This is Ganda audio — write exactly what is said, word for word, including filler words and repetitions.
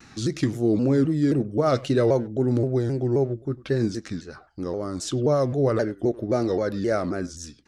Zikiva omweruyeru gwakira waggulu mu bwengulu obukutte enzikiza nga wansi waago walabika okuba nga waliyo amazzi.